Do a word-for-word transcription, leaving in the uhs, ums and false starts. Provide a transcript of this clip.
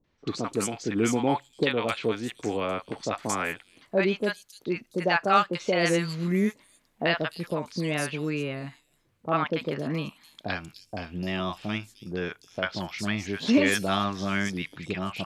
Tout simplement, c'est le moment qu'elle aura choisi pour, euh, pour sa fin à elle. Oli, toi, tu es d'accord que si elle avait voulu, elle aurait pu continuer à jouer euh, pendant quelques années. Elle, elle venait enfin de faire son chemin jusque dans un des plus grands championnats